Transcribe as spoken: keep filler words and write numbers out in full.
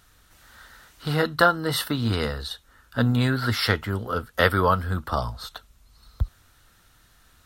He had done this for years, and knew the schedule of everyone who passed.